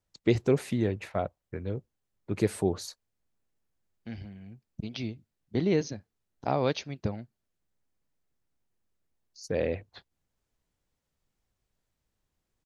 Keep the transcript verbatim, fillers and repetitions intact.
hipertrofia, de fato, entendeu? Do que força. Uhum, entendi. Beleza. Tá ótimo então. Certo.